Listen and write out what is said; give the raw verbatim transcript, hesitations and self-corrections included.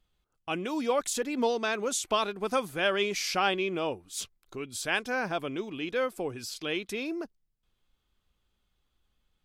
A New York City mole man was spotted with a very shiny nose. Could Santa have a new leader for his sleigh team?